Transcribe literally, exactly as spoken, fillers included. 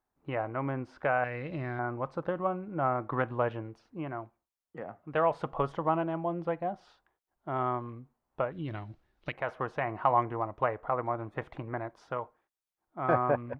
Yeah, No Man's Sky, and what's the third one? Uh, Grid Legends. You know, Yeah. they're all supposed to run on M ones, I guess. Um, but you know, like Casper was saying, how long do you want to play? Probably more than fifteen minutes. So, um,